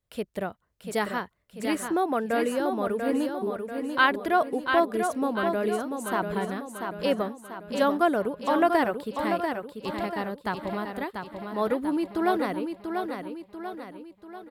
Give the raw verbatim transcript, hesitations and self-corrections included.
କ୍ଷେତ୍ର ଯାହା ଗ୍ରୀଷ୍ମମଣ୍ଡଳୀୟ ମରୁଭୂମି ଆର୍ଦ୍ର ଉପଗ୍ରୀଷ୍ମମଣ୍ଡଳୀୟ ସାଭାନା ଏବଂ ଜଙ୍ଗଲରୁ ଅଲଗା ରଖିଥାଏ। ଏଠାକାର ତାପମାତ୍ରା ମରୁଭୂମି ତୁଳନାରେ